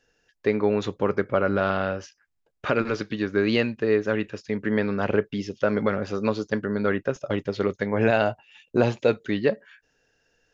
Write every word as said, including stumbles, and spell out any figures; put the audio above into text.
Tengo un soporte para las, para los cepillos de dientes. Ahorita estoy imprimiendo una repisa también. Bueno, esas no se está imprimiendo ahorita, hasta ahorita solo tengo la, la estatuilla,